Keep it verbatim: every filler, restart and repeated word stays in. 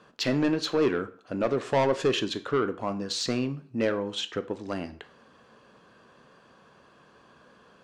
Ten minutes later, another fall of fishes occurred upon this same narrow strip of land.